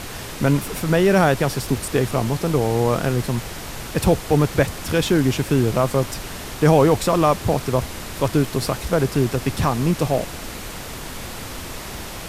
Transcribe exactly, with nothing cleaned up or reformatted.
Men för mig är det här ett ganska stort steg framåt ändå och är liksom ett hopp om ett bättre tjugo tjugofyra, för att det har ju också alla parter varit, varit ute och sagt väldigt tydligt att vi kan inte ha